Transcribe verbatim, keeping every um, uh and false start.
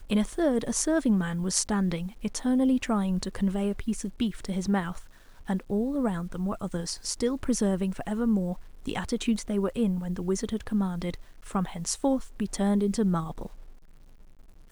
In a third, a serving man was standing, eternally trying to convey a piece of beef to his mouth, and all around them were others, still preserving for evermore the attitudes they were in when the wizard had commanded, "From henceforth be turned into marble."